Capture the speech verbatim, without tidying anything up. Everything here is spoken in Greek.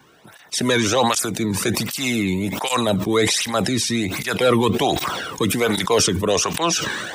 συμμεριζόμαστε την θετική εικόνα που έχει σχηματίσει για το έργο του ο κυβερνητικός εκπρόσωπος